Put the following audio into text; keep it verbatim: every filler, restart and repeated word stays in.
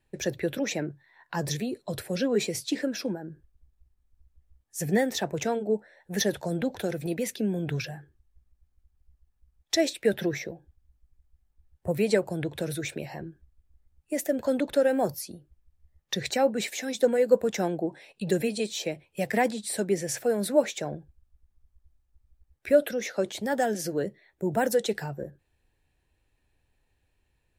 przed Piotrusiem, a drzwi otworzyły się z cichym szumem. Z wnętrza pociągu wyszedł konduktor w niebieskim mundurze. Cześć, Piotrusiu, powiedział konduktor z uśmiechem. Jestem konduktor emocji. Czy chciałbyś wsiąść do mojego pociągu i dowiedzieć się, jak radzić sobie ze swoją złością? Piotruś, choć nadal zły, był bardzo ciekawy.